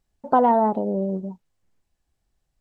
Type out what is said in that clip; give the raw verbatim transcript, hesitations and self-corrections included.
El paladar de ella.